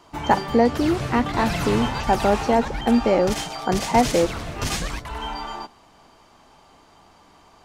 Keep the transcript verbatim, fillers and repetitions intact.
Datblygu ac allu traddodiad yn fyw, ond hefyd